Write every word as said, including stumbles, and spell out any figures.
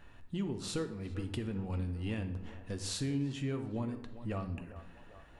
You will certainly be given one in the end, as soon as you have won it yonder.